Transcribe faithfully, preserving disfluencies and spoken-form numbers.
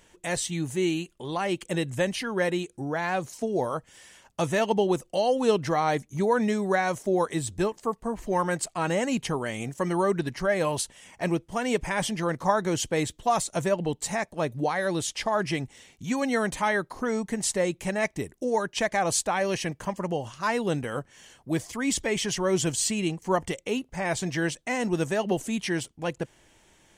S U V like an adventure-ready RAV four. Available with all-wheel drive, your new RAV four is built for performance on any terrain, from the road to the trails, and with plenty of passenger and cargo space, plus available tech like wireless charging, you and your entire crew can stay connected. Or check out a stylish and comfortable Highlander with three spacious rows of seating for up to eight passengers, and with available features like the